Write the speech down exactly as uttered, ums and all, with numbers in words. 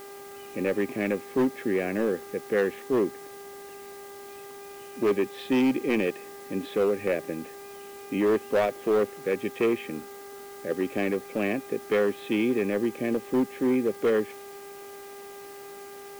and every kind of fruit tree on earth that bears fruit, with its seed in it. And so it happened. The earth brought forth vegetation, every kind of plant that bears seed, and every kind of fruit tree that bears